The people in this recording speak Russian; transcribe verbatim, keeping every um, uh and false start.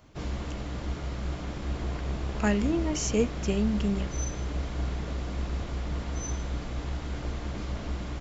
полина сеть деньгине